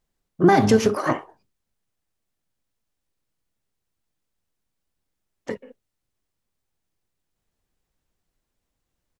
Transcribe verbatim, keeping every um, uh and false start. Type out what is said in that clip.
慢就是快。对，